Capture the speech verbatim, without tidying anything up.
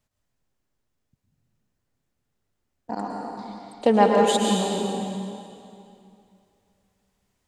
हाँ, फिर मैं पूछती हूँ।